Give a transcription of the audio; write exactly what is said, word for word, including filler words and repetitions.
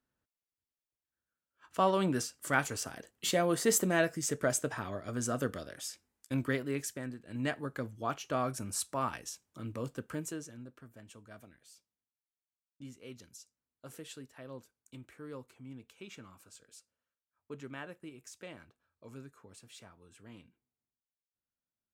Following this fratricide, Xiao systematically suppressed the power of his other brothers, and greatly expanded a network of watchdogs and spies on both the princes and the provincial governors. These agents, officially titled Imperial Communication Officers, would dramatically expand over the course of Xiao's reign.